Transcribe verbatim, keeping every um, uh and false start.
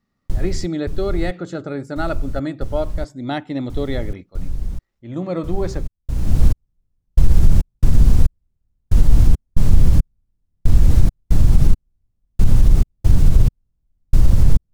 Carissimi lettori, eccoci al tradizionale appuntamento podcast di Macchine e Motori Agricoli. Il numero due... Se...